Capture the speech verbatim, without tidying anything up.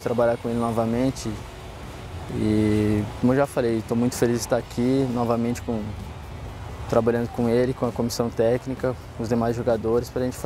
Trabalhar com ele novamente e, como eu já falei, estou muito feliz de estar aqui novamente com, trabalhando com ele, com a comissão técnica, com os demais jogadores, para a gente